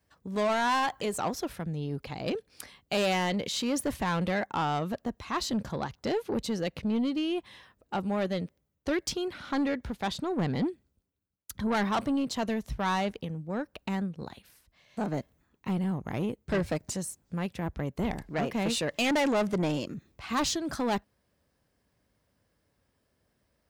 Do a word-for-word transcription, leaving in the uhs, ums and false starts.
Laura is also from the U K, and she is the founder of the Passion Collective, which is a community of more than thirteen hundred professional women who are helping each other thrive in work and life. Love it. I know, right? Perfect. Just mic drop right there. Right, okay. For sure. And I love the name. Passion Collective.